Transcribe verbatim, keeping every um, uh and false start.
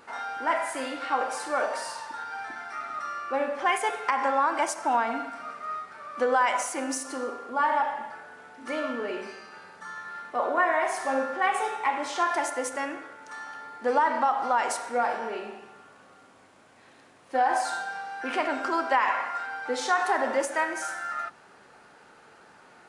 Let's see how it works. When we place it at the longest point, the light seems to light up dimly. But whereas when we place it at the shortest distance, the light bulb lights brightly. Thus, we can conclude that the shorter the distance,